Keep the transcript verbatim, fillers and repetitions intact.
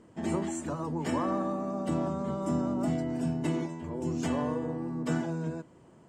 Został ład i porządek.